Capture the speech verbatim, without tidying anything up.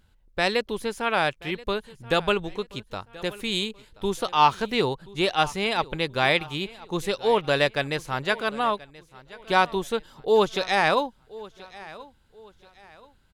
पैह्‌लें तुसें साढ़ा ट्रिप डबल बुक कीता ते फ्ही तुस आखदे ओ जे असें अपने गाइड गी कुसै होर दलै कन्नै सांझा करना होग। क्या तुस होश च है ओ?